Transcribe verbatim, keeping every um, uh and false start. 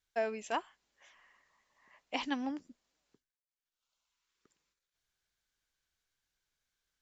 أوي صح. احنا ممكن.